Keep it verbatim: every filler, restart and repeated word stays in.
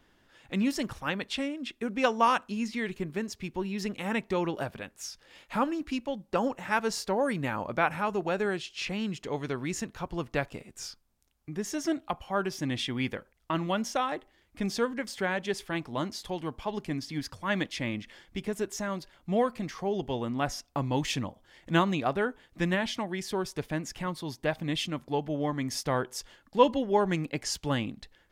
And using climate change, it would be a lot easier to convince people using anecdotal evidence. How many people don't have a story now about how the weather has changed over the recent couple of decades? This isn't a partisan issue either. On one side, conservative strategist Frank Luntz told Republicans to use climate change because it sounds more controllable and less emotional. And on the other, the National Resource Defense Council's definition of global warming starts, "Global warming explained.